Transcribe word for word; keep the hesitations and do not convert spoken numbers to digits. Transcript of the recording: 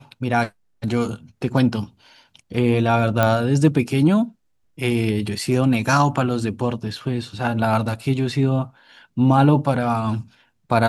Mira, yo te cuento, eh, la verdad, desde pequeño eh, yo he sido negado para los deportes, pues, o sea, la verdad que yo he sido malo para,